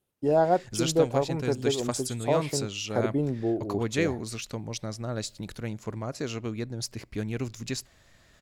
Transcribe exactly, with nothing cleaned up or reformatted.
Zresztą właśnie to jest dość fascynujące, że około dzieł zresztą można znaleźć niektóre informacje, że był jednym z tych pionierów dwudziestego